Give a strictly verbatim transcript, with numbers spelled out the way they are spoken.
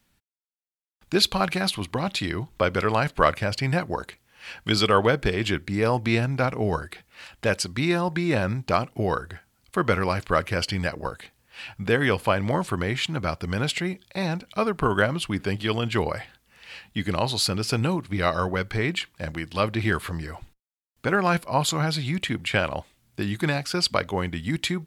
This podcast was brought to you by Better Life Broadcasting Network. Visit our webpage at b l b n dot org. That's b l b n dot org for Better Life Broadcasting Network. There you'll find more information about the ministry and other programs we think you'll enjoy. You can also send us a note via our webpage, and we'd love to hear from you. Better Life also has a YouTube channel that you can access by going to youtube